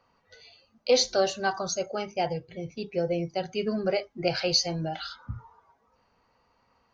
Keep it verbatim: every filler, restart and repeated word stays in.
Esto es una consecuencia del principio de incertidumbre de Heisenberg.